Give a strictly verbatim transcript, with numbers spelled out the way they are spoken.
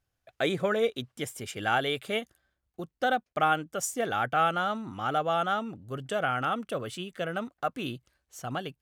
ऐहोळे इत्यस्य शिलालेखे, उत्तरप्रान्तस्य लाटानां, मालवानां, गुर्जराणां च वशीकरणम् अपि समलिखितम्।